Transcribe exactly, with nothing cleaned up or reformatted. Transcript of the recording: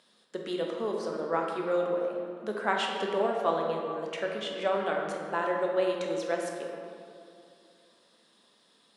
The beat of hooves on the rocky roadway, the crash of the door falling in when the Turkish gendarmes had battered away to his rescue.